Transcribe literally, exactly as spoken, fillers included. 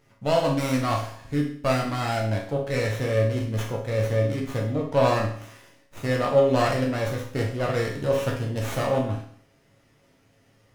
valmiina hyppäämään kokeeseen, ihmiskokeeseen itse mukaan. Siellä ollaan ilmeisesti, Jari, jossakin, missä on